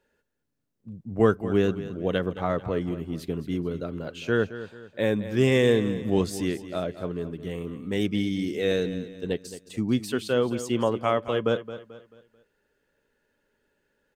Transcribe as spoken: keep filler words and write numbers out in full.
work with whatever power play unit he's going to be with. I'm not sure. And then we'll see it uh, coming in the game. Maybe in the next two weeks or so, we see him on the power play. But